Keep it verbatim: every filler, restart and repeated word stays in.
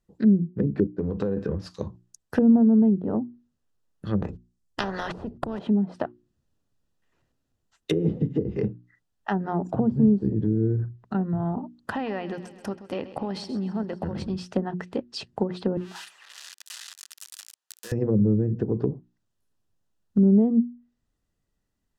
うん。免許って持たれてますか？車の免許はい。あの、失効しました。ええあの、更新し、いる。あの、海外で取って更新、日本で更新してなくて失効しております。今無免ってこと？無免